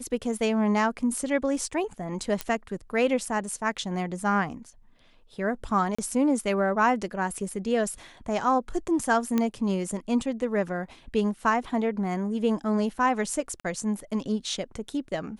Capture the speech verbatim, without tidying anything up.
is because they were now considerably strengthened to effect with greater satisfaction their designs. Hereupon, as soon as they were arrived at Gracias a Dios, they all put themselves into canoes and entered the river, being five hundred men, leaving only five or six persons in each ship to keep them,